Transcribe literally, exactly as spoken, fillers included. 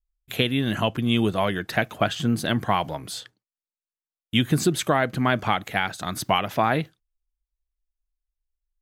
and helping you with all your tech questions and problems. You can subscribe to my podcast on Spotify,